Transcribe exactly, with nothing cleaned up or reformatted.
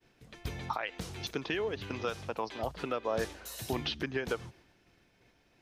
Hi, ich bin Theo, ich bin seit zweitausendachtzehn dabei und bin hier in der